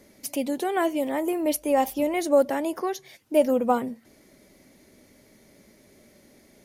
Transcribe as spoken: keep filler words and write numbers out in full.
Instituto Nacional de Investigaciones Botánicos de Durban.